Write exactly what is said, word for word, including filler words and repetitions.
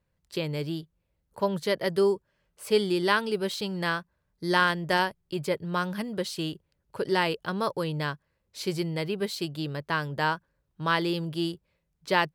ꯆꯦꯟꯅꯔꯤ꯫ ꯈꯣꯡꯆꯠ ꯑꯗꯨ ꯁꯤꯜꯂꯤ ꯂꯥꯡꯂꯤꯕꯁꯤꯡꯅ ꯂꯥꯟꯗ ꯏꯖꯠ ꯃꯥꯡꯍꯟꯕꯁꯤ ꯈꯨꯠꯂꯥꯏ ꯑꯃ ꯑꯣꯏꯅ ꯁꯤꯖꯤꯟꯅꯔꯤꯕꯁꯤꯒꯤ ꯃꯇꯥꯡꯗ ꯃꯥꯂꯦꯝꯒꯤ ꯖꯥꯇꯤ